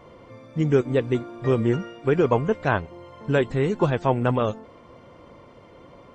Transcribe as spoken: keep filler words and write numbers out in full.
Nhưng được nhận định vừa miếng với đội bóng đất cảng, lợi thế của Hải Phòng nằm ở